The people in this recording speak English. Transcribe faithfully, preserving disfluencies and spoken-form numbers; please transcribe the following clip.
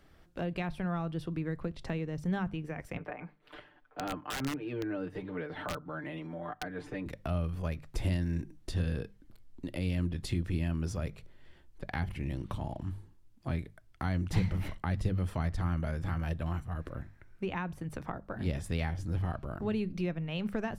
A gastroenterologist will be very quick to tell you this, and not the exact same thing. Um, I don't even really think of it as heartburn anymore. I just think of like ten a.m. to two p.m. as like the afternoon calm. Like I'm typif- I typify time by the time I don't have heartburn. The absence of heartburn. Yes, the absence of heartburn. What do you do? You have a name for that